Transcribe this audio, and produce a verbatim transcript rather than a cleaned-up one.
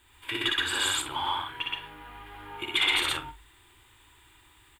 It was a wand. It takes a